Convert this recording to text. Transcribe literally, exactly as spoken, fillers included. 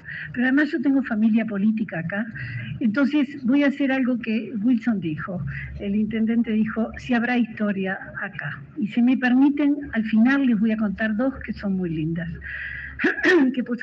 Pero además yo tengo familia política acá, entonces voy a hacer algo que Wilson dijo, el intendente dijo, si habrá historia acá. Y si me permiten, al final les voy a contar dos que son muy lindas. que pues